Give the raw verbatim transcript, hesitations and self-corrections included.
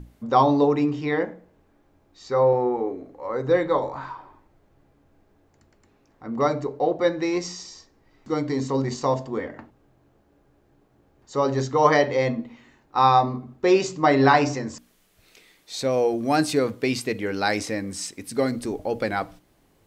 downloading here. So uh, there you go. I'm going to open this. I'm going to install this software. So I'll just go ahead and um, paste my license. So once you have pasted your license, it's going to open up